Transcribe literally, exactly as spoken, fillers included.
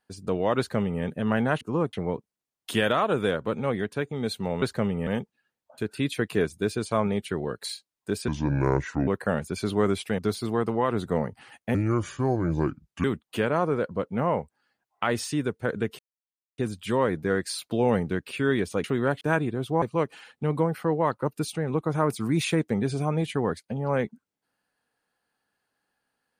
The water's coming in, and my natural reaction, well, get out of there. But no, you're taking this moment, it's coming in to teach her kids, this is how nature works. This is a natural occurrence. This is where the stream, this is where the water's going. And, and you're filming like, dude, get out of there. But no, I see the the kids' joy. They're exploring. They're curious. Like, Daddy, there's water. Look, you know, going for a walk up the stream. Look at how it's reshaping. This is how nature works. And you're like,